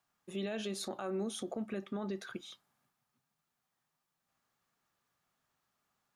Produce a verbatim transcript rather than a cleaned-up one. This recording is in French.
Le village et son hameau sont complètement détruits.